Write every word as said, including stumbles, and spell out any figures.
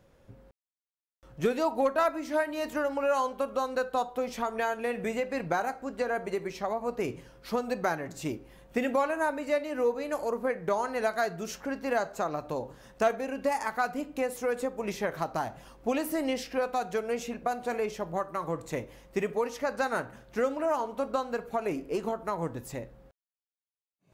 যদিও গোটা বিষয় নিয়ে তৃণমূলের অন্তর্দ্বন্দ্বের তথ্যই সামনে আনলেন বিজেপির ব্যারাকপুর জেলার বিজেপির সভাপতি সন্দীপ ব্যানার্জি। তিনি বলেন, আমি জানি রবিন ওরফে ডন এলাকায় দুষ্কৃতীরা চালাতো, তার বিরুদ্ধে একাধিক কেস রয়েছে পুলিশের খাতায়। পুলিশের নিষ্ক্রিয়তার জন্যই শিল্পাঞ্চলে এইসব ঘটনা ঘটছে। তিনি পরিষ্কার জানান, তৃণমূলের অন্তর্দ্বন্দ্বের ফলেই এই ঘটনা ঘটেছে।